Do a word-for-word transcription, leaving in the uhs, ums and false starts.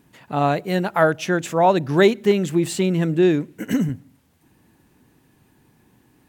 uh, in our church, for all the great things we've seen him do.